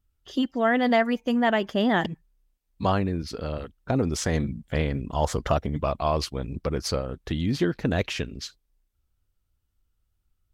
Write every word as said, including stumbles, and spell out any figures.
keep learning everything that I can. Mine is uh, kind of in the same vein, also talking about Oswin, but it's uh, to use your connections.